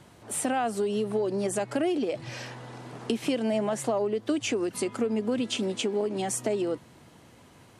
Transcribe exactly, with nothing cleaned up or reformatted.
Сразу его не закрыли, эфирные масла улетучиваются, и кроме горечи ничего не остается.